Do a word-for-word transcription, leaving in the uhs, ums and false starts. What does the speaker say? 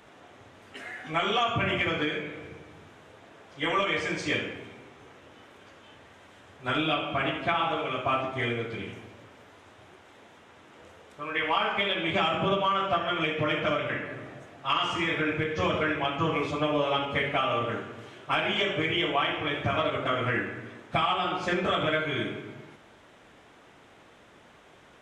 நல்லா படிக்கிறது எவ்வளவு எசென்சியல். நல்லா படிக்காதவங்களை பார்த்து கேளுங்க தெரியும். தன்னுடைய வாழ்க்கையில மிக அற்புதமான தருணங்களை தொலைத்தவர்கள், ஆசிரியர்கள், பெற்றோர்கள், மற்றவர்கள் சொன்ன போதெல்லாம் கேட்காதவர்கள், அரிய பெரிய வாய்ப்புகளை தவறவிட்டவர்கள், காலம் சென்ற பிறகு